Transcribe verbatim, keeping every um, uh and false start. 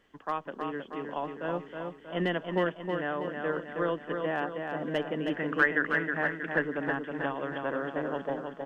profit leaders do also. And then, of course, you know, they're thrilled to death and make an even greater impact because of the matching dollars that are available.